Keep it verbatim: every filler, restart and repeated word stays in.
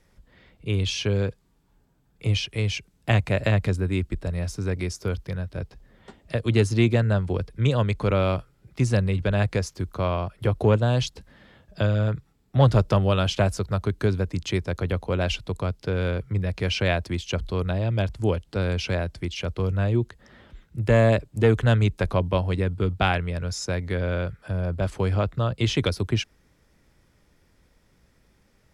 és, és, és elke, elkezded építeni ezt az egész történetet. Ugye ez régen nem volt. Mi, amikor a tizennégyben elkezdtük a gyakorlást, mondhattam volna a srácoknak, hogy közvetítsétek a gyakorlásotokat mindenki a saját Twitch csatornáján, mert volt saját Twitch csatornájuk, de, de ők nem hittek abban, hogy ebből bármilyen összeg befolyhatna, és igazuk is.